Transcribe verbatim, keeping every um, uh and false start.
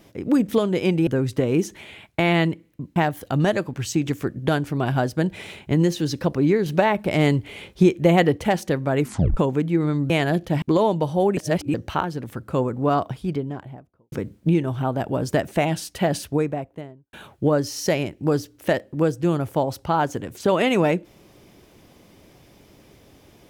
We'd flown to India those days and have a medical procedure for, done for my husband. And this was a couple of years back, and he, they had to test everybody for COVID. You remember Anna, to lo and behold, he tested positive for COVID. Well, he did not have COVID. You know how that was. That fast test way back then was saying, was, was doing a false positive. So anyway,